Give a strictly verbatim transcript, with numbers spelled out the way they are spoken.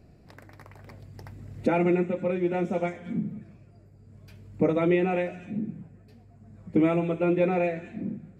चार महिन्यानंतर परत विधानसभा आहे, परत आम्ही येणार आहे, तुम्ही आलो मतदान देणार आहे.